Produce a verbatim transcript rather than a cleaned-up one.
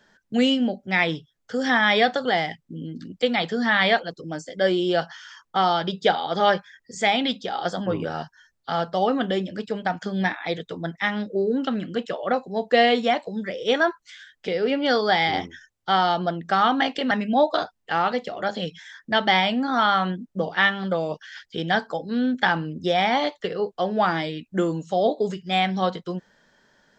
nguyên một ngày thứ hai á, tức là ừ, cái ngày thứ hai á là tụi mình sẽ đi ờ, đi chợ thôi. Sáng đi chợ xong rồi Ừ. ờ, ờ, tối mình đi những cái trung tâm thương mại rồi tụi mình ăn uống trong những cái chỗ đó cũng ok, giá cũng rẻ lắm. Kiểu giống như là Ừ. ờ, mình có mấy cái mai mốt á, đó cái chỗ đó thì nó bán ờ, đồ ăn đồ thì nó cũng tầm giá kiểu ở ngoài đường phố của Việt Nam thôi, thì tôi